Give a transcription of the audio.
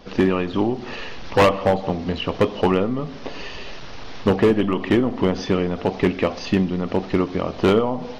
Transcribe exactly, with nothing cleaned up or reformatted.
des réseaux. Pour la France, donc bien sûr pas de problème. Donc elle est débloquée, donc vous pouvez insérer n'importe quelle carte SIM de n'importe quel opérateur.